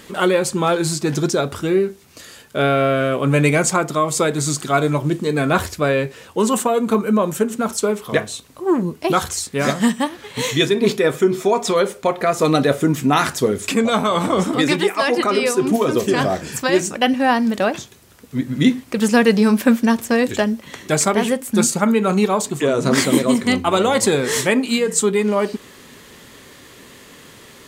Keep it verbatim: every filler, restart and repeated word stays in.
Am allerersten Mal ist es der dritte April. Äh, und wenn ihr ganz hart drauf seid, ist es gerade noch mitten in der Nacht, weil unsere Folgen kommen immer um fünf nach zwölf raus. Ja. Uh, echt? Nachts, ja. ja. Wir sind nicht der fünf vor zwölf Podcast, sondern der fünf nach zwölf. Genau. Wir sind die Apokalypse pur sozusagen. zwölf dann hören mit euch? Wie? Wie? Gibt es Leute, die um fünf nach zwölf dann das hab da ich, sitzen? Das haben wir noch nie rausgefunden. Ja, das haben wir noch nie rausgefunden. Aber Leute, wenn ihr zu den Leuten